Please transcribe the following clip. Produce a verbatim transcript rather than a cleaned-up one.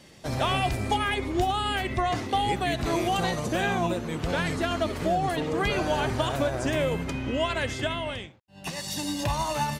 Oh, five wide for a moment through one and two. Back down to four and three wide off of two. What a showing.